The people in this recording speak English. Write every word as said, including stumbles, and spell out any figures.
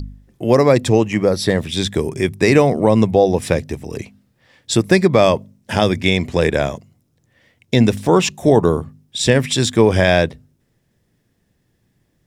what have I told you about San Francisco? If they don't run the ball effectively, so think about how the game played out. In the first quarter, San Francisco had